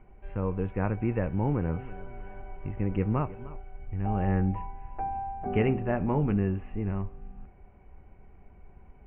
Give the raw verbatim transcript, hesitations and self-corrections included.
So there's got to be that moment of he's going to give him up, you know, and getting to that moment is, you know,